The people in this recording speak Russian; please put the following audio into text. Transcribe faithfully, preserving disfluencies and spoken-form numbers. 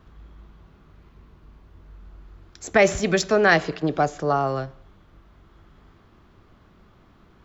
спасибо что нафиг не послала